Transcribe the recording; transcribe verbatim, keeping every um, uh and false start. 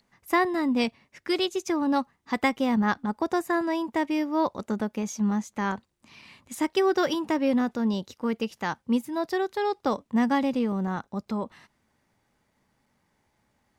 三男で副理事長の畠山誠さんのインタビューをお届けしました。で先ほどインタビューの後に聞こえてきた水のちょろちょろっと流れるような音、